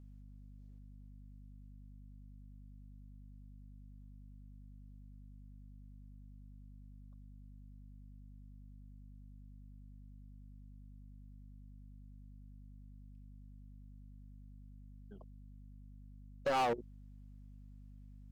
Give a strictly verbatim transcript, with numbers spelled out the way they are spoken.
Ciao.